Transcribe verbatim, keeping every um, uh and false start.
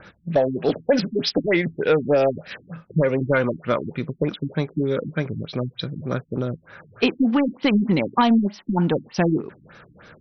vulnerable stage of uh, caring very much about what people think. So thank you, uh, thank you. That's nice to, nice to know. It's a weird thing, isn't it? I'm a stand-up, so